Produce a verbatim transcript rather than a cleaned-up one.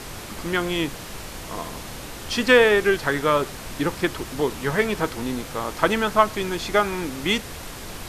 분명히 어, 취재를 자기가 이렇게 도, 뭐 여행이 다 돈이니까 다니면서 할 수 있는 시간 및